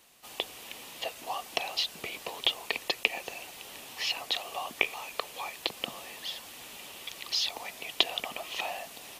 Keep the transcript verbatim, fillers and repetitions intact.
that one thousand people talking together sounds a lot like white noise. So when you turn on a fan,